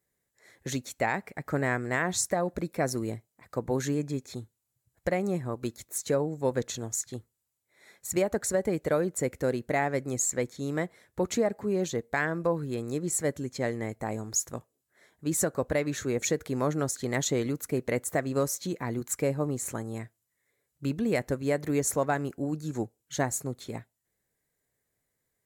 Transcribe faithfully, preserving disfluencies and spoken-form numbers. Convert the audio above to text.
Žiť tak, ako nám náš stav prikazuje, ako Božie deti. Pre neho byť cťou vo večnosti. Sviatok Svätej Trojice, ktorý práve dnes svetíme, počiarkuje, že Pán Boh je nevysvetliteľné tajomstvo. Vysoko prevyšuje všetky možnosti našej ľudskej predstavivosti a ľudského myslenia. Biblia to vyjadruje slovami údivu, žasnutia.